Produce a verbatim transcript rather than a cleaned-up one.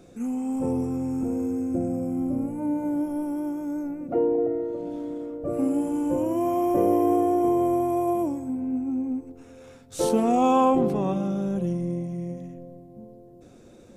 Somebody